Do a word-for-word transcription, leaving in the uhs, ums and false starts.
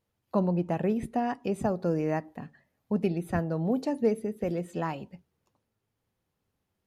Como guitarrista es autodidacta, utilizando muchas veces el slide.